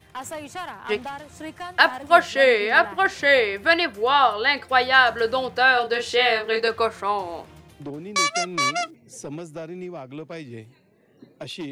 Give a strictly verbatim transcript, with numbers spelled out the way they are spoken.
Approchez, approchez, venez voir l'incroyable dompteur de chèvres et de cochons.